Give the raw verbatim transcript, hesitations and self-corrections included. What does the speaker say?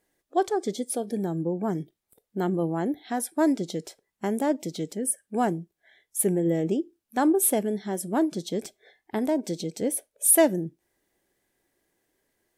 What are digits of the number one? Number one has one digit, and that digit is one. Similarly, number seven has one digit, and that digit is seven.